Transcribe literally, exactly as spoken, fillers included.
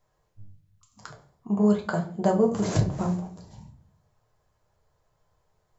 борька да выпустят папу